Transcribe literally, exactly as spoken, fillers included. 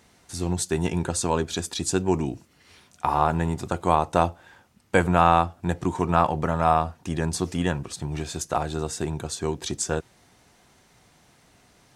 sezonu stejně inkasovali přes třicet bodů. A není to taková ta pevná, neprůchodná obrana týden co týden. Prostě může se stát, že zase inkasujou třicet.